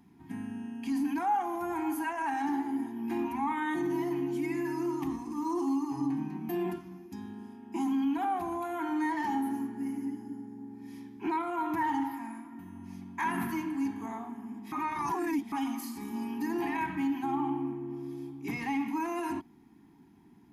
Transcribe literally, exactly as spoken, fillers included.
'cause no one's had me more than you, and no one ever will, no matter how I think we grow. Oh, you ain't seem to let me know it ain't worth